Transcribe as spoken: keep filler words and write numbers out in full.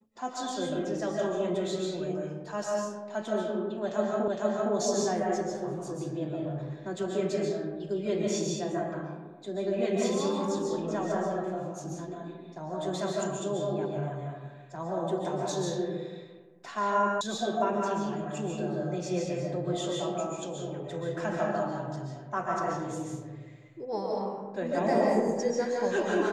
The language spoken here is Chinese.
他之所以名字叫咒怨，就是因为他他就因为他因为他过世在这个房子里面了，那就变成了一个怨气在那里，就那个怨气就一直围绕在那个房子那里，然后就像诅咒一样，然后就导致他之后搬进来住的那些人都会受到诅咒一样，就会看到他这样，大概这个意思。哇，对，然后真的好